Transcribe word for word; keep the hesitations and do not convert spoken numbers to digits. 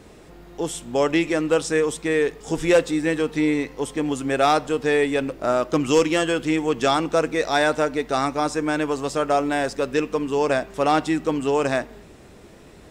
उस बॉडी के अंदर से उसके खुफिया चीज़ें जो थी, उसके मुज़मिरात जो थे या कमज़ोरियाँ जो थी, वो जान करके आया था कि कहाँ कहाँ से मैंने वसवसा डालना है, इसका दिल कमज़ोर है, फ़लाँ चीज़ कमज़ोर है।